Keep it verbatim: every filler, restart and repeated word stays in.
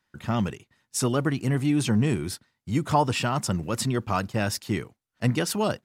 comedy, celebrity interviews, or news, you call the shots on what's in your podcast queue. And guess what?